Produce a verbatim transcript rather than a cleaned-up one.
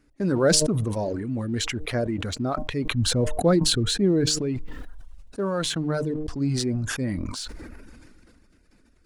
In the rest of the volume, where Mister Caddy does not take himself quite so seriously, there are some rather pleasing things.